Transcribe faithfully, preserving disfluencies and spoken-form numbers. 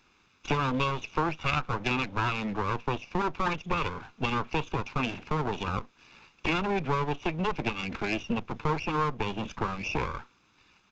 General Mills' first half organic volume growth was four points better when our fiscal twenty-four was out, and we drove a significant increase in the proportion of our business growing share.